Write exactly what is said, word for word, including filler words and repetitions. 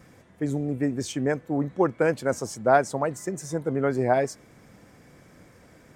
fez um investimento importante nessa cidade, são mais de cento e sessenta milhões de reais